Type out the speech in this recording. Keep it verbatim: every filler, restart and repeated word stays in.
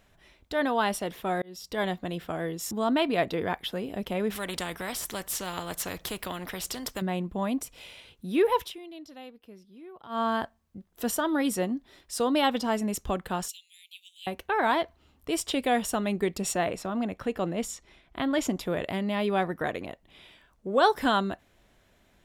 Don't know why I said foes. Don't have many foes. Well, maybe I do, actually. Okay, we've already digressed. Let's uh, let's uh, kick on, Kristen, to the main point. You have tuned in today because you are, for some reason, saw me advertising this podcast somewhere and you were like, all right, this chick has something good to say, so I'm going to click on this and listen to it, and now you are regretting it. Welcome